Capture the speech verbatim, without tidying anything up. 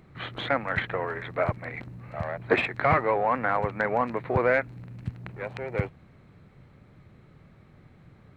similar stories about me. All right. The Chicago one, now, wasn't there one before that? Yes, sir. There's